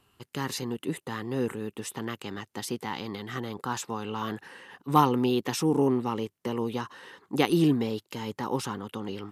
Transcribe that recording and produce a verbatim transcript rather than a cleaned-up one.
kärsinyt yhtään nöyryytystä näkemättä sitä ennen hänen kasvoillaan valmiita surunvalitteluja ja ilmeikkäitä osanoton ilmoja.